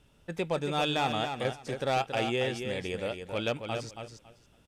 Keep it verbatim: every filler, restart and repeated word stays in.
രണ്ടായിരത്തി പതിനാലിലാണ് S Chithra I A S നേടിയത്. കൊല്ലം